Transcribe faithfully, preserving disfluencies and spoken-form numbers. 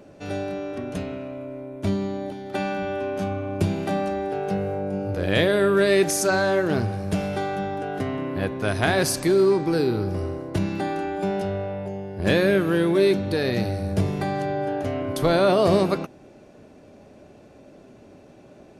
The air raid siren at the high school blue. Every weekday, twelve o'clock.